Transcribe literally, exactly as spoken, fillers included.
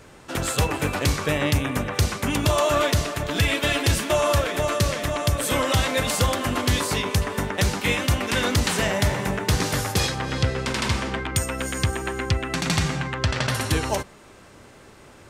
Zorgen en pijn. Mooi, leven is mooi, zolang er zon, muziek en kinderen zijn. De